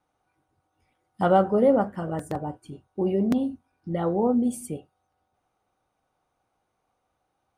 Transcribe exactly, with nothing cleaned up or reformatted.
abagore bakabaza bati uyu ni Nawomi se